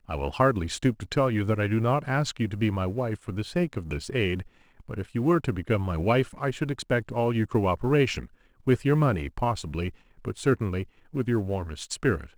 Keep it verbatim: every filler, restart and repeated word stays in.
I will hardly stoop to tell you that I do not ask you to be my wife for the sake of this aid, but if you were to become my wife, I should expect all your cooperation, with your money, possibly, but certainly with your warmest spirit.